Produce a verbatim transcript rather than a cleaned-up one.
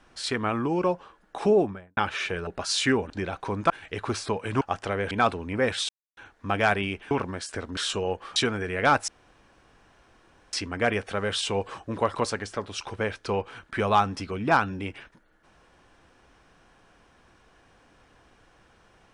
assieme a loro come nasce la passione di raccontare e questo enorme attraverso il universo, magari enorme sterminazione dei ragazzi, magari attraverso un qualcosa che è stato scoperto più avanti con gli anni,